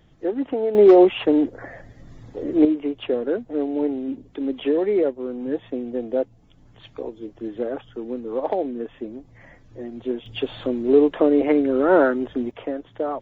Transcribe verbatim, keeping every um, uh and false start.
Everything in the ocean needs each other, and when the majority of them are missing, then that spells a disaster. When they're all missing and just, just some little tiny hanger-ons and you can't stop